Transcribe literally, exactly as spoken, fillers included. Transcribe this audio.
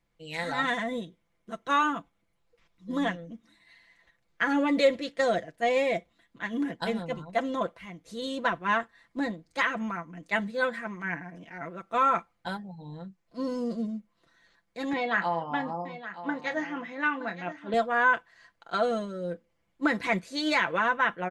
อย่างเงี้ใชยเหรอ่แล้วก็เหมือนอือหืออ่าวันเดือนปีเกิดอะเจ้มันเหมือนเป็นอ่าฮะกำกำหนดแผนที่แบบว่าเหมือนกรรมอะเหมือนกรรมที่เราทำมาอย่างเงี้ยแล้วก็อ่าฮะอืมยังไงล่ะอ๋อมันมันก็จะทำให้เราเหมือนแบบเขาเรียกว่าเออเหมือนแผนที่อะว่าแบบเรา